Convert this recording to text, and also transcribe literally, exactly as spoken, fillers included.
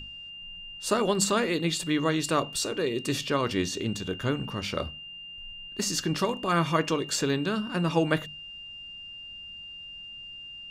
So on site it needs to be raised up so that it discharges into the cone crusher. This is controlled by a hydraulic cylinder and the whole mechanism